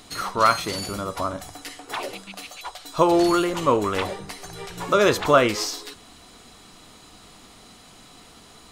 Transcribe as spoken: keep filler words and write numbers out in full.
crash it into another planet. Holy moly. Look at this place.